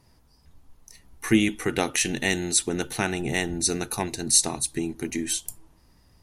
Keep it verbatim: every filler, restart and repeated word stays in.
Pre-production ends when the planning ends and the content starts being produced.